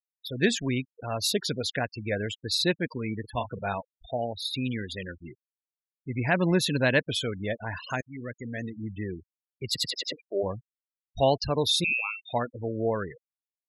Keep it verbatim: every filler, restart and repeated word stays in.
So this week, uh, six of us got together specifically to talk about Paul Senior's interview. If you haven't listened to that episode yet, I highly recommend that you do. It's for Paul Tuttle Senior, Heart of a Warrior.